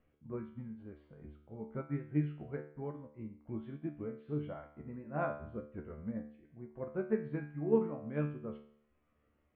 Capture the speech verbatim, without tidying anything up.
dois mil e dezesseis, colocando em risco o retorno, inclusive de doenças já eliminadas anteriormente. O importante é dizer que houve um aumento das